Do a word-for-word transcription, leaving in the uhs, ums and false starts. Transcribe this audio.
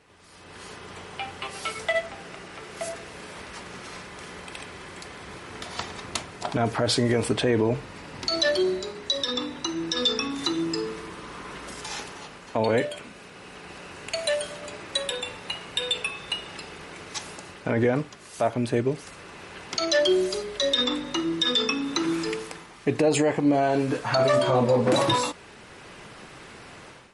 Now pressing against the table. Oh wait. And again, back on the table. It does recommend having cardboard box.